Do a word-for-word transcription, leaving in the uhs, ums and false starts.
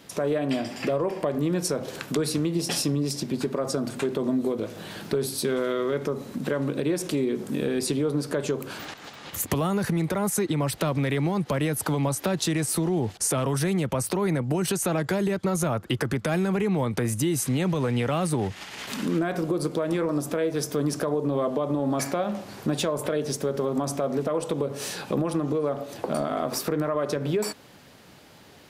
Состояние дорог поднимется до семидесяти-семидесяти пяти процентов по итогам года. То есть это прям резкий, серьезный скачок. В планах Минтрассы и масштабный ремонт Порецкого моста через Суру. Сооружение построено больше сорока лет назад, и капитального ремонта здесь не было ни разу. На этот год запланировано строительство низководного обводного моста, начало строительства этого моста, для того, чтобы можно было э, сформировать объезд.